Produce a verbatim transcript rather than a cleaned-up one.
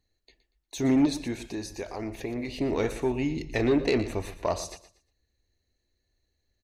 Zumindest dürfte es der anfänglichen Euphorie einen Dämpfer verpasst haben.